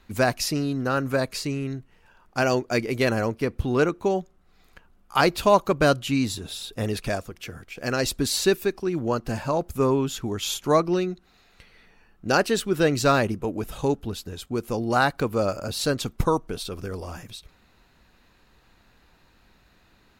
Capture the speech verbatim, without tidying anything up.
vaccine, non-vaccine. I don't, again, I don't get political. I talk about Jesus and his Catholic Church, and I specifically want to help those who are struggling, not just with anxiety, but with hopelessness, with a lack of a, a sense of purpose of their lives.